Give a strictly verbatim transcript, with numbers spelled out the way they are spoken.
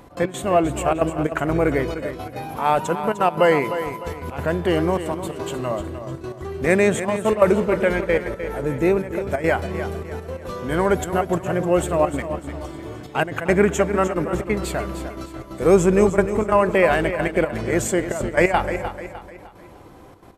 తెలిసిన వాళ్ళు చాలా మంది కనుమరుగైపోయారు. ఆ చనిపోయిన అబ్బాయి నాకంటే ఎన్నో సంవత్సరాలు చిన్నవారు. నేను ఈ సంవత్సరంలో అడుగు పెట్టానంటే అది దేవుని దయ. నేను కూడా చిన్నప్పుడు చనిపోవాల్సిన వాడిని. ఆయన కనికరించినప్పుడు నన్ను బ్రతికించాడు. ఈరోజు నువ్వు బ్రతికున్నావంటే ఆయన కనికరం, యేసు యొక్క దయ.